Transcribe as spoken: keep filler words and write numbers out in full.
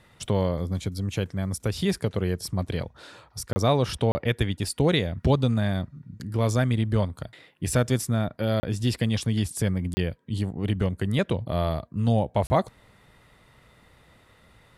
что, значит, замечательная Анастасия, с которой я это смотрел, сказала, что это ведь история, поданная глазами ребенка. И, соответственно, э, здесь, конечно, есть сцены, где его, ребенка нету, э, но по факту